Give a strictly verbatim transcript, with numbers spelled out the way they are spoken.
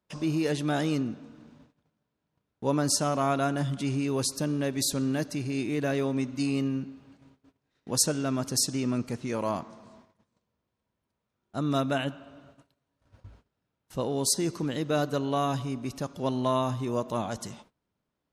وصحبه أجمعين ومن سار على نهجه واستنى بسنته إلى يوم الدين وسلم تسليما كثيرا. أما بعد، فأوصيكم عباد الله بتقوى الله وطاعته،